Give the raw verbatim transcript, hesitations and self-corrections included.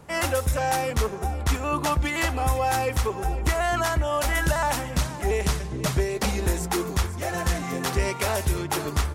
End of time, oh, you go be my wife, oh. Girl, I know the lie, yeah. Baby, let's go. Check out Jojo.